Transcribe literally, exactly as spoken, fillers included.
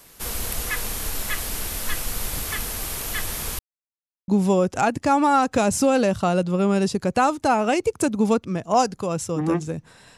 תגובות, עד כמה כעסו עליך על הדברים האלה שכתבת? ראיתי קצת תגובות מאוד כועסות על זה.